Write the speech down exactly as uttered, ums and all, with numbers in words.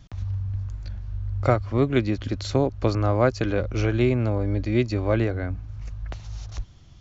как выглядит лицо познавателя желейного медведя валеры